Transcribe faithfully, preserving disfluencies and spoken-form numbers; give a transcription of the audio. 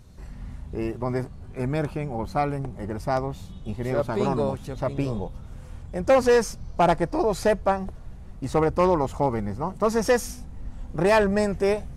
eh, donde emergen o salen egresados ingenieros Chapingo, agrónomos, Chapingo. Chapingo. Entonces, para que todos sepan, y sobre todo los jóvenes, ¿no? Entonces es realmente